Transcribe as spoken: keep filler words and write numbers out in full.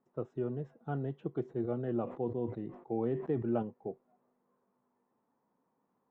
Estaciones han hecho que se gane el apodo de "cohete blanco".